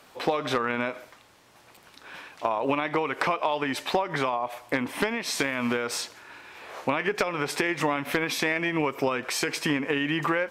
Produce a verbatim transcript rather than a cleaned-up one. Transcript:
Plugs are in it. Uh, when I go to cut all these plugs off and finish sand this, when I get down to the stage where I'm finished sanding with like sixty and eighty grit,